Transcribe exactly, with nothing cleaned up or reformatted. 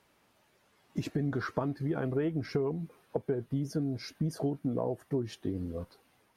Ich bin gespannt wie ein Regenschirm, ob er diesen Spießrutenlauf durchstehen wird.